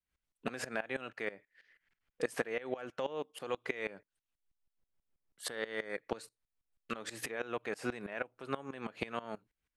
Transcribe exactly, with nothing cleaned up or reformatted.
un escenario en el que estaría igual todo, solo que se, pues, no existiría lo que es el dinero. Pues no me imagino